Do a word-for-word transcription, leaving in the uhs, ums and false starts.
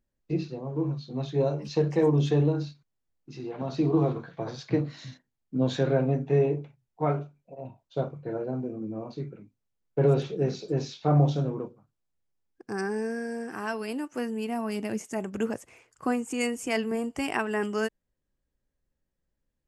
Sí, se llama Brujas, una ciudad cerca de Bruselas y se llama así Brujas. Lo que pasa es que no sé realmente cuál, eh, o sea, porque la hayan denominado así, pero, pero es, es, es famosa en Europa. Ah, ah, bueno, pues mira, voy a ir a visitar Brujas. Coincidencialmente, hablando